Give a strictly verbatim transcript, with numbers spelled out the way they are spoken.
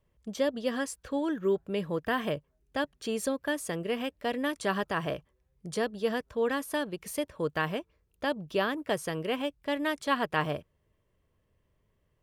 जब यह स्थूल रूप में होता है तब चीज़ों का संग्रह करना चाहता है, जब यह थोड़ा सा विकसित होता है तब ज्ञान का संग्रह करना चाहता है।